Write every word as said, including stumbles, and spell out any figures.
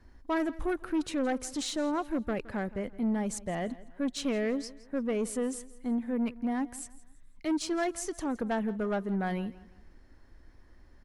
Why, the poor creature likes to show off her bright carpet and nice bed, her chairs, her vases, and her knickknacks, and she likes to talk about her beloved money.